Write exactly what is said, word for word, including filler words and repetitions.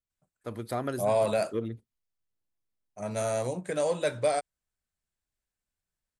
طب بتتعمل ازاي؟ اه لا، تقول لي. انا ممكن اقول لك بقى.